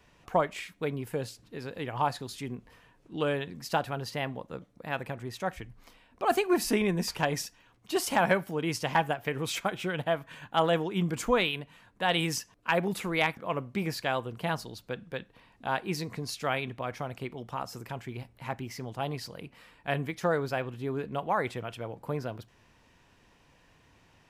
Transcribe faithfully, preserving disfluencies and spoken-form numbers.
approach when you first, as a you know, high school student, learn start to understand what the how the country is structured. But I think we've seen in this case just how helpful it is to have that federal structure and have a level in between that is able to react on a bigger scale than councils, but but uh, isn't constrained by trying to keep all parts of the country happy simultaneously. And Victoria was able to deal with it, not worry too much about what Queensland was.